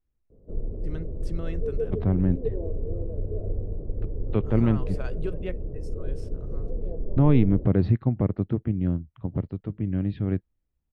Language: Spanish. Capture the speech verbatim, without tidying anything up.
¿Sí me, sí me doy a entender? Totalmente. Ajá, o Totalmente. sea, yo diría que eso es, ajá. No, y me parece y comparto tu opinión, comparto tu opinión y sobre